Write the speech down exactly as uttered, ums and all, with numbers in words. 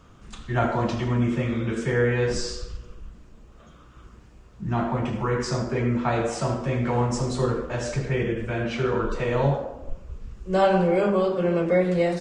You're not going to do anything nefarious. You're not going to break something, hide something, go on some sort of escapade adventure or tale. Not in the real world, but in my brain, yes.